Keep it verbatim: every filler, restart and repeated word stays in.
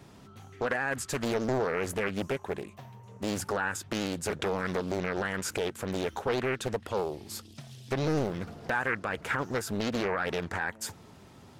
What adds to the allure is their ubiquity. These glass beads adorn the lunar landscape from the equator to the poles. The moon, battered by countless meteorite impacts,